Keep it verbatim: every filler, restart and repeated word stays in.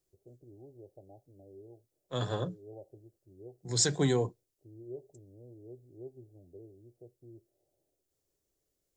Eu sempre uso essa máxima, eu, Aham. eu, eu acredito que eu Você cunhou. que eu cunhei, eu, eu vislumbrei isso, é que